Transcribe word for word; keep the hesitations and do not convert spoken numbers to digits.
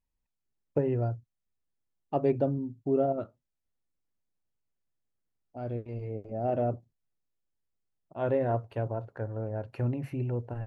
सही बात। अब एकदम पूरा। अरे यार आप, अरे आप क्या बात कर रहे हो यार, क्यों नहीं फील होता